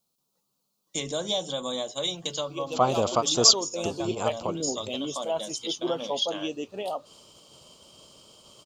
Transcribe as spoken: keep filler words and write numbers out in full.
تعدادی از روایت‌های این کتاب را Find a fastest to Minneapolis. ये देखने आप